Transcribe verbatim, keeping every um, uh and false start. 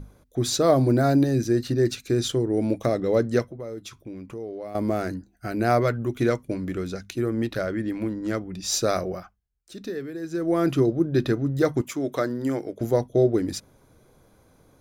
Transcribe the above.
Ku ssaawa munaana ez'ekiro ekikeesa olw'omukaaga wajja kubaayo kikunto ow'amaanyi anaaba addukira ku mbiro za kilomita abiri mu nnya buli ssaawa. Kiteeberezebwa nti obudde tebujja kukyuka nnyo okuva ku obwo emisana